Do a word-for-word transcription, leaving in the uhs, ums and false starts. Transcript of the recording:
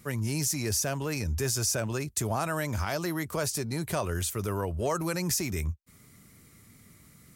Bring easy assembly and disassembly to honoring highly requested new colors for their award-winning seating.